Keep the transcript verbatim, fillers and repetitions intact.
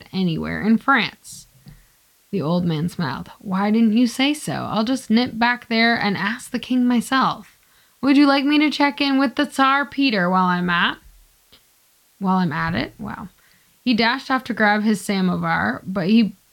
anywhere in France. The old man smiled. Why didn't you say so? I'll just nip back there and ask the king myself. Would you like me to check in with the Tsar Peter while I'm at? While I'm at it? Wow. He dashed off to grab his samovar, but he